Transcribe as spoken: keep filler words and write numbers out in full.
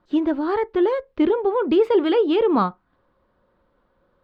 இந்த வாரத்துல திரும்பவும் டீசல் விலை ஏறுமா?